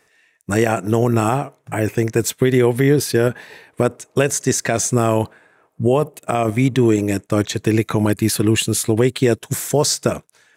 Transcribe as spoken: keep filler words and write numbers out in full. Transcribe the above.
Naja, no, nah, I think that's pretty obvious, yeah. But let's discuss now, what are we doing at Deutsche Telekom I T Solutions Slovakia to foster